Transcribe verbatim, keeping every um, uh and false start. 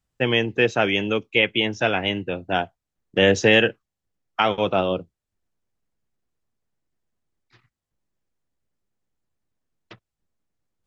constantemente sabiendo qué piensa la gente, o sea, debe ser agotador.